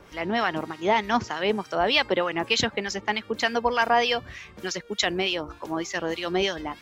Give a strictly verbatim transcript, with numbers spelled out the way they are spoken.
la nueva normalidad, no sabemos todavía, pero bueno, aquellos que nos están escuchando por la radio, nos escuchan medios, como dice Rodrigo, medios la,